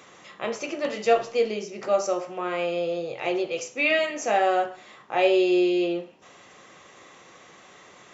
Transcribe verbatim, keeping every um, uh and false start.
I'm sticking to the job still is because of my I need experience uh I